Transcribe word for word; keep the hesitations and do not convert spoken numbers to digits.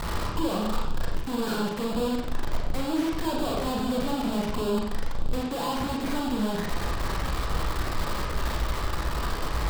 Ya, nama aku Rin. Ini kakak tadi yang aku. Itu aku kesembuh.